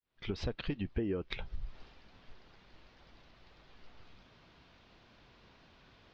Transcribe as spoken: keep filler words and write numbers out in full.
Le sacré du Peyotle.